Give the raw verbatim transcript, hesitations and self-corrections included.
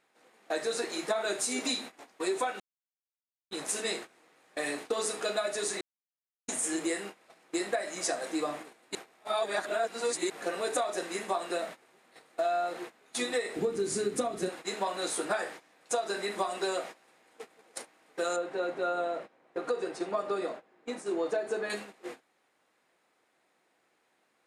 哎，就是以他的基地为范围之内，哎，都是跟他就是一直连连带影响的地方。啊，可能就是可能会造成邻房的呃皲裂，或者是造成邻房的损害，造成邻房的的的的的各种情况都有。因此，我在这边